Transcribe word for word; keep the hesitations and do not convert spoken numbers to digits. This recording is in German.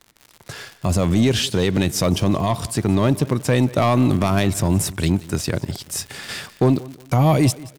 Also wir streben jetzt dann schon achtzig und neunzig Prozent an, weil sonst bringt das ja nichts. Und da ist